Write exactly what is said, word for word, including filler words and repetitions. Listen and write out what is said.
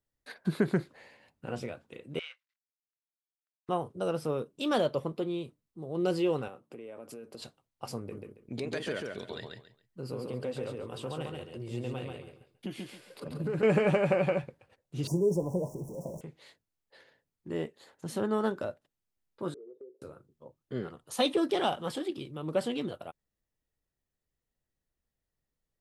話があって。で、まあ、だからそう、今だと本当にもう同じようなプレイヤーがずっとしゃ遊んでる。限界集落ってことね。そう、限界集落。まあ、しょうがないね。にじゅうねんまえね。にじゅうねん以上前だで、それのなんか、当時の、うん、あの最強キャラ、まあ正直、まあ昔のゲームだから、